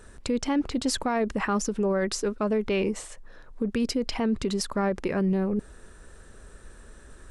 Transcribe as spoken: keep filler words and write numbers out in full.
To attempt to describe the House of Lords of other days would be to attempt to describe the unknown.